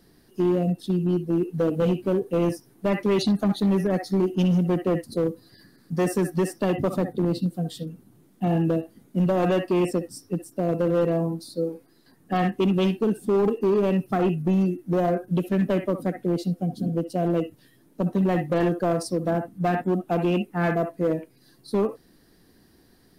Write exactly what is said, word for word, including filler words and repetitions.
A and three B, the, the vehicle is, the activation function is actually inhibited. So this is this type of activation function. And uh, in the other case, it's, it's the other way around. So, and in vehicle four A and five B, there are different type of activation function, which are like something like bell curve. So that, that would again add up here. So